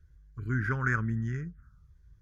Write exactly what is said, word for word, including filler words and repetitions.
Rue Jean L'Herminier,